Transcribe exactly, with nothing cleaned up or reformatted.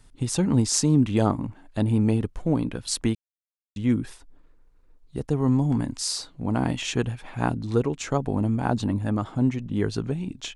He certainly seemed young, and he made a point of speaking of youth. Yet there were moments when I should have had little trouble in imagining him a hundred years of age.